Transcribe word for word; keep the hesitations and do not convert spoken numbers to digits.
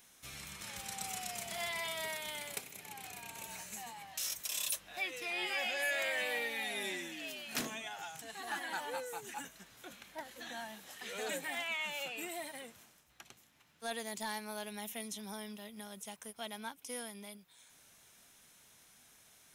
Hey, Chase. Hey. Oh my God. That's done. Hey. A lot of the time, a lot of my friends from home don't know exactly what I'm up to, and then